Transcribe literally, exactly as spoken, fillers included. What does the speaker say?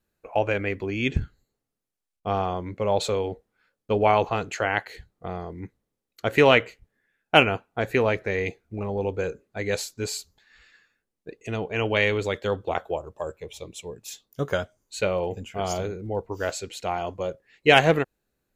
all that may bleed, um, but also the Wild Hunt track. Um, I feel like, I don't know, I feel like they went a little bit, I guess this, in a, in a way, it was like their Blackwater Park of some sorts. Okay. So, uh, more progressive style. But yeah, I haven't